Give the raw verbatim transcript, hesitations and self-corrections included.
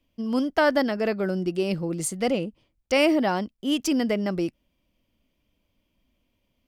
ಮುಂತಾದ ನಗರಗಳೊಂದಿಗೆ ಹೋಲಿಸಿದರೆ ಟೆಹರಾನ್ ಈಚಿನದೆನ್ನಬೇಕು.